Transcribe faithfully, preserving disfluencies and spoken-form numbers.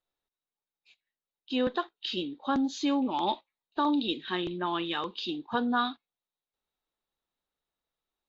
叫得乾坤燒鵝，當然係內有乾坤啦